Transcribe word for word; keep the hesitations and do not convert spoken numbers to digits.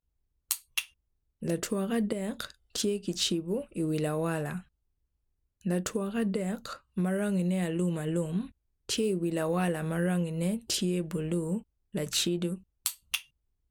Latwok adek tye kicibo i wi lawala. Latwok adek ma rangine alum alum tye i wi lawala ma rangine tye bulu lacido.